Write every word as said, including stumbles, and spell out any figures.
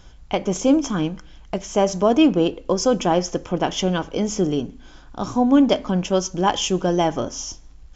At the same time, excess body weight also drives the production of insulin, A hormone that controls blood sugar levels.